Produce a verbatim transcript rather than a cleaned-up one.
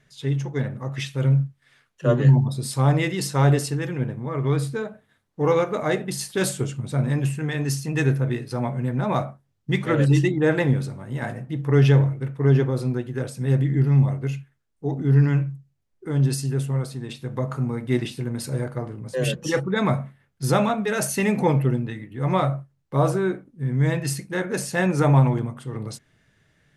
şeyi çok önemli. Akışların uygun Tabii. olması. Saniye değil salisilerin önemi var. Dolayısıyla oralarda ayrı bir stres söz konusu. Hani endüstri mühendisliğinde de tabii zaman önemli ama mikro düzeyde Evet. ilerlemiyor zaman. Yani bir proje vardır. Proje bazında gidersin veya bir ürün vardır. O ürünün öncesiyle sonrasıyla işte bakımı, geliştirilmesi, ayağa kaldırılması bir şey Evet. yapılıyor ama zaman biraz senin kontrolünde gidiyor. Ama bazı e, mühendisliklerde sen zamana uymak zorundasın.